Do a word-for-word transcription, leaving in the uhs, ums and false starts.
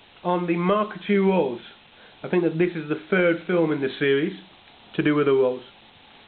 on the Marker two Rose. I think that this is the third film in this series to do with a rose.